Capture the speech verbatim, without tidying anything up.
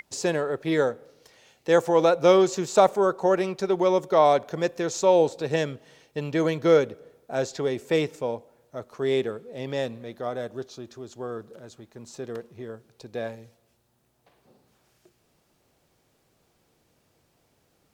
sinner appear. Therefore let those who suffer according to the will of God commit their souls to him in doing good as to a faithful uh, Creator. Amen. May God add richly to his word as we consider it here today.